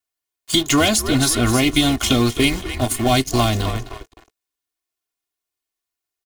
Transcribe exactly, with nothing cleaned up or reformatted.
He dressed in his Arabian clothing of white linen.